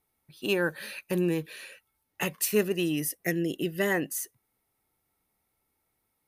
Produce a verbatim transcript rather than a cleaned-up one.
here and the activities and the events